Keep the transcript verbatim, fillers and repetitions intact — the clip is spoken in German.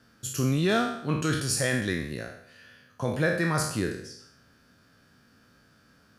das Turnier und durch das Handling hier komplett demaskiert ist.